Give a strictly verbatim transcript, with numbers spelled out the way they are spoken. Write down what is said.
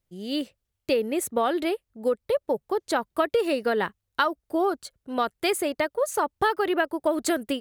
ଇଃ! Tennis ବଲ୍‌ରେ ଗୋଟେ ପୋକ ଚକଟି ହେଇଗଲା, ଆଉ କୋଚ୍ ମତେ ସେଇଟାକୁ ସଫା କରିବାକୁ କହୁଛନ୍ତି!